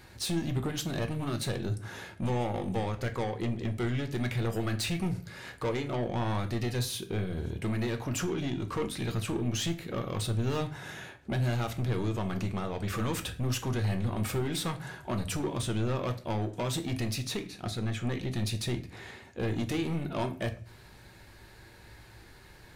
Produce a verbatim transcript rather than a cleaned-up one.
tid i begyndelsen af attenhundredetallet, hvor, hvor der går en, en bølge, det man kalder romantikken, går ind over, det er det, der øh, dominerer kulturlivet, kunst, litteratur, musik og, og så videre. Man havde haft en periode, hvor man gik meget op i fornuft. Nu skulle det handle om følelser og natur og så videre, og, og også identitet, altså national identitet. Øh, ideen om, at